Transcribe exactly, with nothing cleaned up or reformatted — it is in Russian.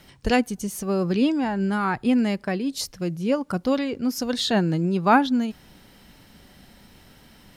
тратите свое время на энное количество дел, которые ну, совершенно не важны.